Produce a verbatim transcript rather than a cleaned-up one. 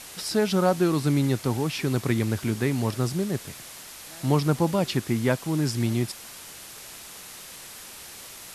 Все ж радує розуміння того, що неприємних людей можна змінити. Можна побачити, як вони змінюють